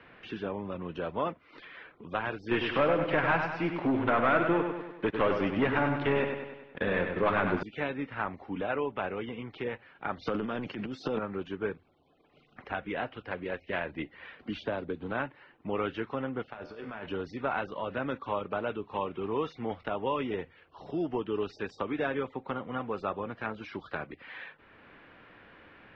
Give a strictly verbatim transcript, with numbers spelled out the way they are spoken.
پیش جوان و نوجوان. ورزشکارم که هستی، کوهنورد و به تازگی هم که راه اندازی کردید همکوله رو برای اینکه امثال منی که دوست دارن راجع به طبیعت و طبیعت گردی بیشتر بدونن مراجعه کنن به فضای مجازی و از آدم کاربلد و کاردرست محتوای خوب و درست حسابی دریافت کنن، اونم با زبان طنز و شوخ طبع.